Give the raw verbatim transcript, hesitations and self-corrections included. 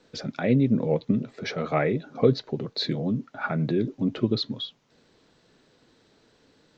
es an einigen Orten Fischerei, Holzproduktion, Handel und Tourismus.